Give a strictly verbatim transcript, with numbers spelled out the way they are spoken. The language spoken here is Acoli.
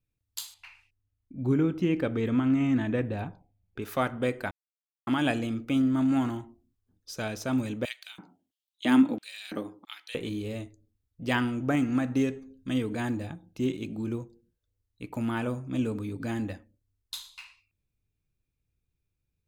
Gulu tye i kabedo mangen adada pi Fort Beckham ka ma lalim piny ma munu Sir Samuel Beckham yam ogero otte iye. Jang beng madit me Uganda tye i gulu i kumalo me lobo Uganda.